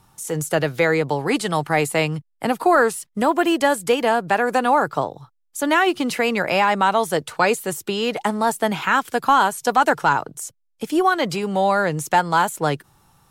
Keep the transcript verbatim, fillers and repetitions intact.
instead of variable regional pricing. And of course, nobody does data better than Oracle. So now you can train your A I models at twice the speed and less than half the cost of other clouds. If you want to do more and spend less like